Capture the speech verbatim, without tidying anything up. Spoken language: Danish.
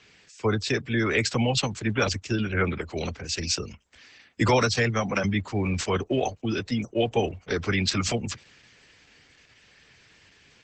få det til at blive ekstra morsomt, for det bliver altså kedeligt at høre om det der coronapas hele tiden. I går der talte vi om, hvordan vi kunne få et ord ud af din ordbog øh, på din telefon.